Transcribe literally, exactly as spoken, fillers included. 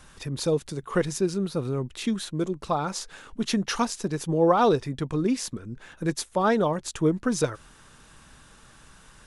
himself to the criticisms of an obtuse middle class which entrusted its morality to policemen and its fine arts to impresarii.